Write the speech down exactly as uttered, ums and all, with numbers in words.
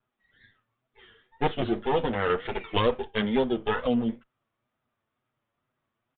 This was a golden era for the club and yielded their only